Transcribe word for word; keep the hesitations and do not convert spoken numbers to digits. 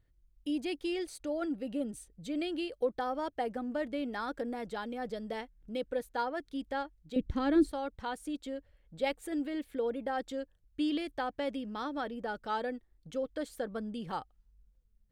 Ezekiel stone Wiggins, जि'नें गी Ottawa पैगम्बर दे नांऽ कन्नै जानेआ जंदा ऐ, ने प्रस्तावत कीता जे ठारां सौ ठासी च जैक्सनविल, फ्लोरिडा च पीले तापै दी महामारी दा कारण जोतश सरबंधी हा।